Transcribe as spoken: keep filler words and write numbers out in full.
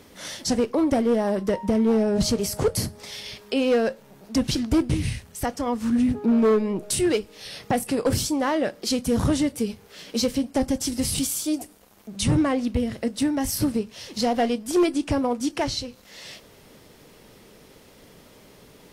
J'avais honte d'aller euh, d'aller euh, chez les scouts. Et euh, depuis le début, Satan a voulu me tuer. Parce qu'au final, j'ai été rejetée. Et j'ai fait une tentative de suicide. Dieu m'a libérée, euh, Dieu m'a sauvée. J'ai avalé dix médicaments, dix cachets.